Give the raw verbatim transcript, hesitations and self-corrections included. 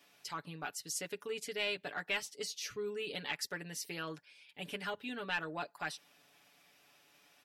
talking about specifically today, but our guest is truly an expert in this field and can help you no matter what question